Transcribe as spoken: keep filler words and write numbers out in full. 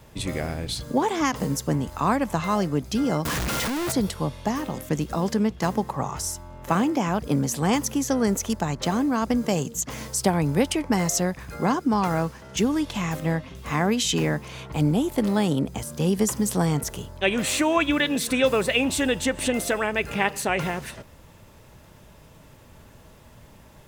You guys. What happens when the art of the Hollywood deal turns into a battle for the ultimate double cross? Find out in Miss Lansky-Zelinsky by John Robin Bates, starring Richard Masur, Rob Morrow, Julie Kavner, Harry Shearer, and Nathan Lane as Davis Mislansky. Are you sure you didn't steal those ancient Egyptian ceramic cats I have?